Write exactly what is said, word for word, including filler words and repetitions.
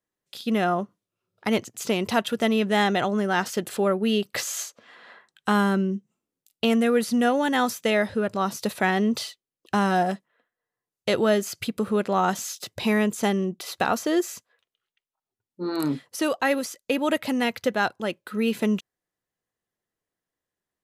you know, I didn't stay in touch with any of them. It only lasted four weeks. Um, and there was no one else there who had lost a friend. Uh, it was people who had lost parents and spouses. Mm. So I was able to connect about like grief and